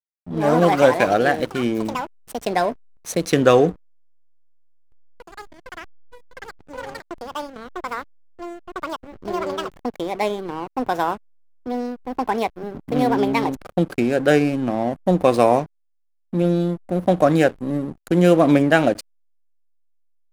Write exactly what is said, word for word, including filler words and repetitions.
Nếu một người phải ở lại thì sẽ chiến đấu. Sẽ chiến đấu. Không khí ở đây nó không có gió, nhưng cũng không có nhiệt. Cứ như bọn mình đang ở. Không khí ở đây nó không có gió, nhưng cũng không có nhiệt. Cứ như bọn mình đang ở